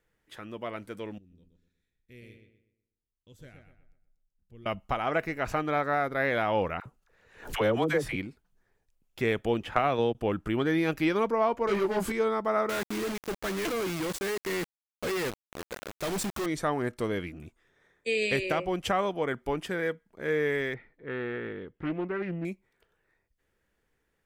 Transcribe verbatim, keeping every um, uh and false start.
echando para adelante todo el mundo. Eh, o sea, por las palabras que Cassandra acaba de traer ahora, podemos decir que ponchado por Primo de Dingan, que yo no lo he probado, pero yo confío en la palabra aquí de mis compañeros y yo sé que, oye, estamos sincronizados en esto de Disney. Eh... Está ponchado por el ponche de eh, eh, Primo de Disney.